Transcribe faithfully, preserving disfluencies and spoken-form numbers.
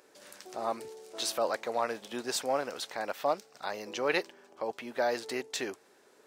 Um, just felt like I wanted to do this one, and it was kind of fun. I enjoyed it. Hope you guys did too.